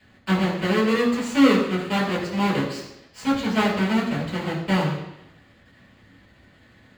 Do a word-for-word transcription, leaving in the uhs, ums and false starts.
I have very little to say for Frederick's motives, such as I believe them to have been.